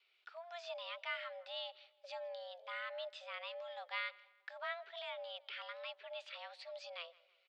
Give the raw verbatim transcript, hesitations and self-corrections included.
खौ बुजिनाया गाहामदि जोंनि दा मिथिजानाय मुलुगा गोबां फोलेरनि थालांनायफोरनि सायाव सोमजिनाय।